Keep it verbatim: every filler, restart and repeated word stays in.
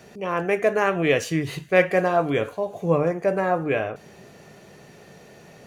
งานแม่งก็น่าเบื่อ ชีวิตแม่งก็น่าเบื่อ ครอบครัวแม่งก็น่าเบื่อ